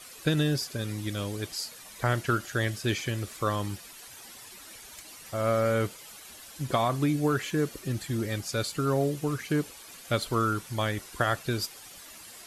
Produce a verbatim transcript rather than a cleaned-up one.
thinnest, and you know it's time to transition from uh, godly worship into ancestral worship. That's where my practice